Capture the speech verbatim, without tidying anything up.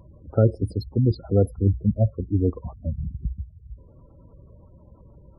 Falls ist das Bundesarbeitsgericht dem Auftrag übergeordnet.